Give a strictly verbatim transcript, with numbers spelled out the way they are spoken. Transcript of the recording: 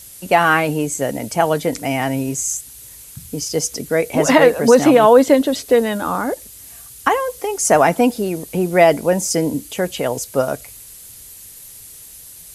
guy. He's an intelligent man. He's he's just a great, has a great personality. Was he always interested in art? I don't think so. I think he he read Winston Churchill's book,